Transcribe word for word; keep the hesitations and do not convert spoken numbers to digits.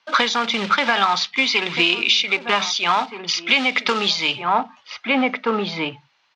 présente une prévalence plus élevée chez les patients splénectomisés.